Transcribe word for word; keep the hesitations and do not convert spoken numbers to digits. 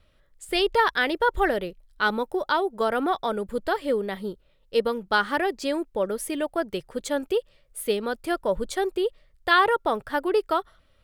ସେଇଟା ଆଣିବା ଫଳରେ ଆମକୁ ଆଉ ଗରମ ଅନୁଭୂତ ହେଉନାହିଁ ଏବଂ ବାହାର ଯେଉଁ ପଡ଼ୋଶୀ ଲୋକ ଦେଖୁଛନ୍ତି ସେ ମଧ୍ୟ କହୁଛନ୍ତି ତା'ର ପଙ୍ଖାଗୁଡ଼ିକ